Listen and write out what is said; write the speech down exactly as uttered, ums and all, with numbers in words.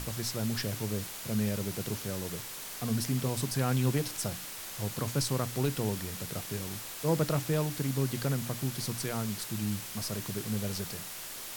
profi svému šéfovi, premiérovi Petru Fialovi. Ano, myslím toho sociálního vědce, toho profesora politologie Petra Fialu. Toho Petra Fialu, který byl děkanem Fakulty sociálních studií Masarykovy univerzity.